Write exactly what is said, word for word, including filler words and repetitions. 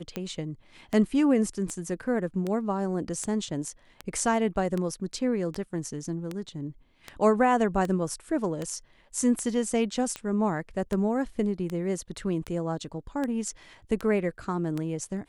agitation, and few instances occurred of more violent dissensions excited by the most material differences in religion, or rather by the most frivolous, since it is a just remark that the more affinity there is between theological parties, the greater commonly is their